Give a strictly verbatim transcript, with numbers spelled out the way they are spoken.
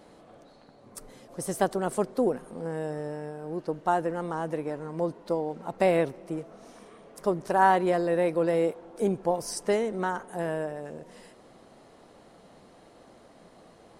Questa è stata una fortuna, eh, ho avuto un padre e una madre che erano molto aperti, contrari alle regole imposte, ma eh,